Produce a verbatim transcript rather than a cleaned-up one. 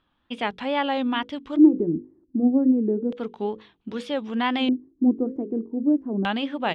बे जाथायालाय माथो फोरमायदों? महरनि लोगोफोरखौ बुसे बुनानै मटर साइकेलखौबो सावनानै होबाय।